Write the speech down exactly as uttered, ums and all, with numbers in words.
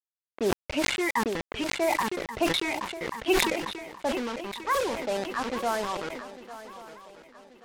picture after picture after picture after picture, but the most incredible thing after drawing all this